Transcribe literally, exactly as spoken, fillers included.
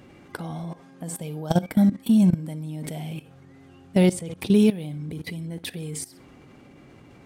call as they welcome in the new day. There is a clearing between the trees.